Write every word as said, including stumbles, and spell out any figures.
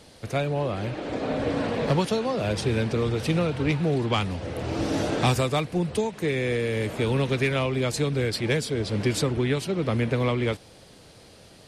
Está de moda, ¿eh? Ha puesto de moda, es decir, entre los destinos de turismo urbano. Hasta tal punto que, que uno que tiene la obligación de decir eso y de sentirse orgulloso, pero también tengo la obligación